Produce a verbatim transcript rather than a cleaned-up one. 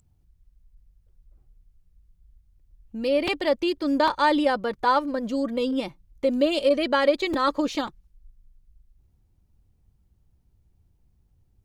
मेरे प्रति तुं'दा हालिया बर्ताव मंजूर नेईं ऐ ते में एह्दे बारे च नाखुश आं।